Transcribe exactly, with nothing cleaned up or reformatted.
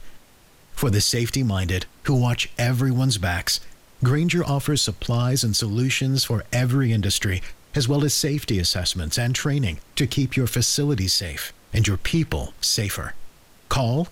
For the safety-minded who watch everyone's backs, Grainger offers supplies and solutions for every industry, as well as safety assessments and training to keep your facilities safe and your people safer. Call,